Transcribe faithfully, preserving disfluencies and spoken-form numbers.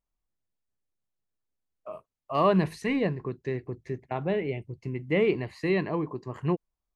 اه نفسيا كنت كنت تعبان، يعني كنت متضايق نفسيا قوي، كنت مخنوق.